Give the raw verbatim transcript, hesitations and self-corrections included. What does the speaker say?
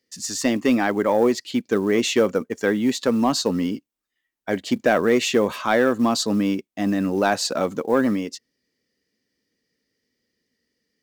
it's the same thing. I would always keep the ratio of them. If they're used to muscle meat, I would keep that ratio higher of muscle meat and then less of the organ meats.